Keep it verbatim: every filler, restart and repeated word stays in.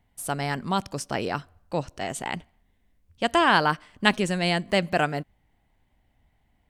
meidän matkustajia kohteeseen. Ja täällä näki se meidän temperamentti